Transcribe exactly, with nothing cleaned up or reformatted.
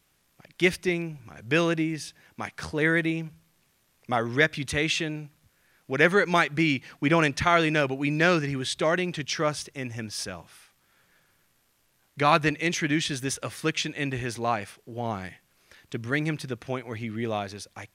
my gifting, my abilities, my clarity, my reputation, whatever it might be, we don't entirely know, but we know that he was starting to trust in himself. God then introduces this affliction into his life. Why? To bring him to the point where he realizes, I